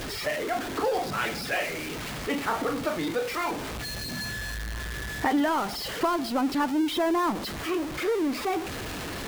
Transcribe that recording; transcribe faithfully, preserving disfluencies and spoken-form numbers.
Say, of course I say. It happens to be the truth. At last, Father's going to have them shown out. Thank goodness, Ed.